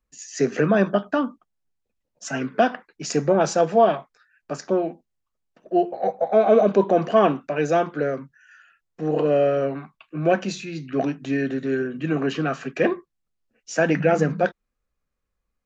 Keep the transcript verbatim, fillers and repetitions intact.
c'est vraiment impactant. Ça impacte et c'est bon à savoir. Parce qu'on on, on, on peut comprendre, par exemple, pour euh, moi qui suis d'une origine africaine, ça a des grands impacts